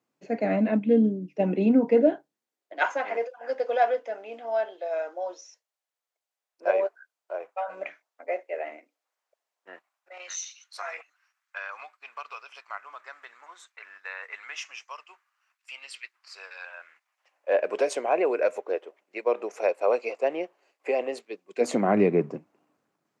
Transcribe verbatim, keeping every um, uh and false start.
كمان قبل التمرين وكده. من أحسن الحاجات اللي ممكن تاكلها قبل التمرين هو الموز، أيوه، موز، أيوه. تمر، حاجات كده يعني. إمم، إمم، ماشي، صحيح. طيب. آآ وممكن برضه أضيف لِك معلومة جنب الموز، ال المشمش برضه فيه نسبة آمم آآ بوتاسيوم عالية، والأفوكاتو دي برضه ف فواكه تانية فيها نسبة بوتاسيوم عالية جدًا.